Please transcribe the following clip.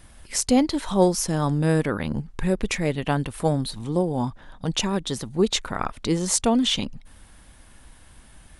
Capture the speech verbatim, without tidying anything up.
Extent of wholesale murdering perpetrated under forms of law on charges of witchcraft is astonishing.